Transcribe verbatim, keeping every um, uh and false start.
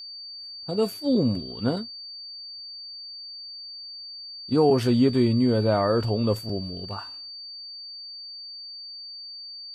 他的父母呢，又是一对虐待儿童的父母吧。